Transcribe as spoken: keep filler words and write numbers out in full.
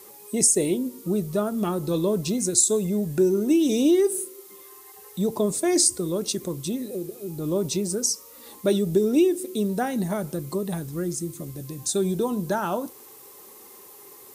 He's saying, with thy mouth the Lord Jesus. So you believe, you confess the Lordship of Jesus, the Lord Jesus, but you believe in thine heart that God hath raised him from the dead. So you don't doubt